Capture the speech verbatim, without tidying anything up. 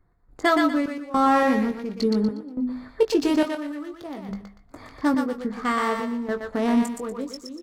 Tell me where you are and what you're doing, what you did over the weekend. Tell me what you have and your plans for this week.